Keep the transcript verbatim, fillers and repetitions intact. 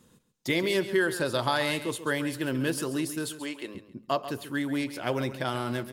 Damian Pierce has a high ankle sprain. He's going to miss at least this week and up to three weeks. I wouldn't count on him